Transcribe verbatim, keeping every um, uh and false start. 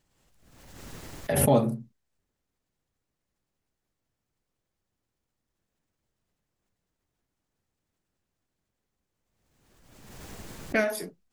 É foda. É,